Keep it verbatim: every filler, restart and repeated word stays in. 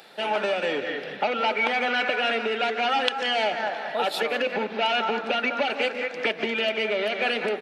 ਮੁੰਡਿਆਂ ਨੇ ਉਹ ਲੱਗ ਗਈਆਂ ਗੱਲਾਂ ਟਿਕਾਣੇ ਮੇਲਾ ਕਾਹਦਾ ਜਿੱਤਿਆ ਅੱਜ ਕਹਿੰਦੇ ਬੂਟਾਂ ਬੂਟਾਂ ਦੀ ਭਰ ਕੇ ਗੱਡੀ ਲੈ ਕੇ ਗਏ ਆ ਘਰੇ।